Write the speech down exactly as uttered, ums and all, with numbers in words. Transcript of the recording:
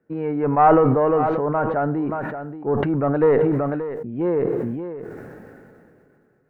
یہ مال و دولت، سونا چاندی، کوٹھی بنگلے بنگلے یہ یہ